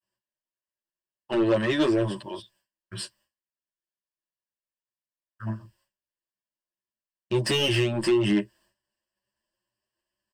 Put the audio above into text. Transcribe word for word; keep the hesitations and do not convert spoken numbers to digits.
Com os amigos, né? Os- os- Entendi, entendi.